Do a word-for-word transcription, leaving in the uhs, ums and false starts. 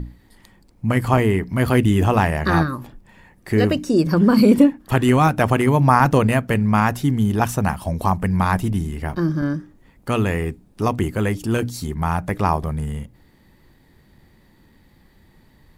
ไม่ค่อยไม่ค่อยดีเท่าไหร่อ่ะครับคือแล้วไปขี่ทำไมนะพอดีว่าแต่พอดีว่าม้าตัวนี้เป็นม้าที่มีลักษณะของความเป็นม้าที่ดีครับ uh-huh. ก็เลยเล่าปี่ก็เลยเลิกขี่ม้าแตกเหล่าตัวนี้